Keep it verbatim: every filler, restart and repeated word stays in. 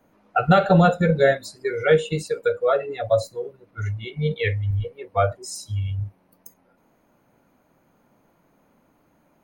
Однако мы отвергаем содержащиеся в докладе необоснованные утверждения и обвинения в адрес Сирии.